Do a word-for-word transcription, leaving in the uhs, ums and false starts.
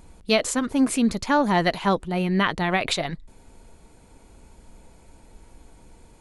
Yet something seemed to tell her that help lay in that direction.